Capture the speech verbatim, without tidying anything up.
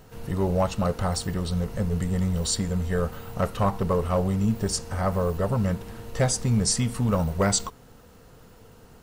If you go watch my past videos in the, in the beginning, you'll see them here. I've talked about how we need to have our government testing the seafood on the west coast.